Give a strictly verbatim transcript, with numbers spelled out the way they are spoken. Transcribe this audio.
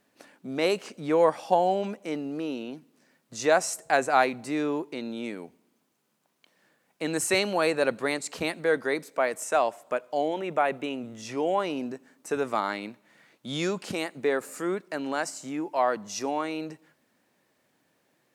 Make your home in me just as I do in you. In the same way that a branch can't bear grapes by itself, but only by being joined to the vine, you can't bear fruit unless you are joined